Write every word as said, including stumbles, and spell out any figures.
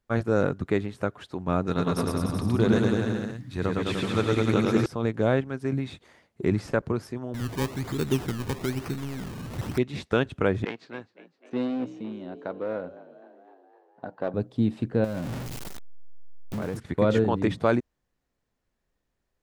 mais da- do que a gente está acostumado na nossa cultura, né? Geralmente os filmes americanos eles são legais, mas eles, eles se aproximam muito da cultura deles, é muita coisa que não fica distante pra gente, né? Sim, sim, acaba, acaba que fica Parece muito que fica fora de. descontextualizado.